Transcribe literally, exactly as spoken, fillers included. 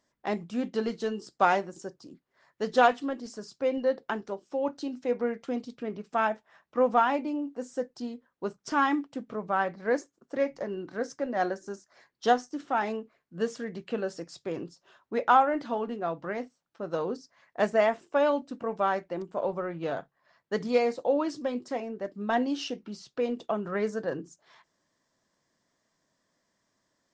and due diligence by the city. The judgment is suspended until fourteenth February twenty twenty-five, providing the city with time to provide risk, threat and risk analysis justifying this ridiculous expense. We aren't holding our breath for those, as they have failed to provide them for over a year. The D A has always maintained that money should be spent on residents